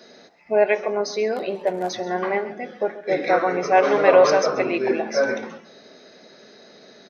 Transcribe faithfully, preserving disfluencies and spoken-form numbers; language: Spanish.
Fue reconocido internacionalmente por protagonizar numerosas películas.